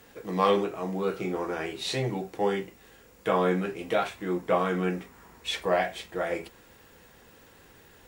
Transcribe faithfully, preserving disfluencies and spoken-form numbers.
At the moment I'm working on a single point diamond, industrial diamond, scratch drag.